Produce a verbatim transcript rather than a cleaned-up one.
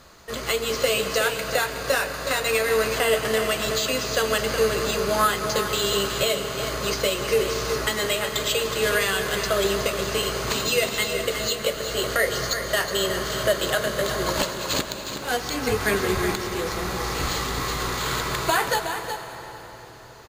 And you say duck, duck, duck, patting everyone's head, and then when you choose someone who you want to be in, you say goose, and then they have to chase you around until you pick a seat. You, and if you get the seat first, that means that the other person will take the seat. Uh, it seems incredibly rude to steal someone's seat. That's a, that's a